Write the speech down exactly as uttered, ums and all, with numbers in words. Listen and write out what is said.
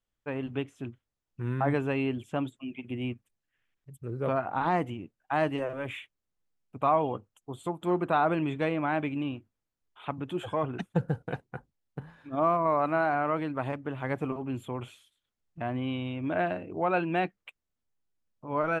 زي البيكسل، امم. حاجة زي السامسونج الجديد. بالظبط. فعادي عادي يا باشا، تتعوض. والسوفت وير بتاع ابل مش جاي معايا بجنيه، حبيتوش خالص. اه انا راجل بحب الحاجات الاوبن سورس، يعني ما ولا الماك ولا